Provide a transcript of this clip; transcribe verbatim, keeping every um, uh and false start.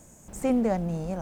สิ้นเดือนนี้เหรอ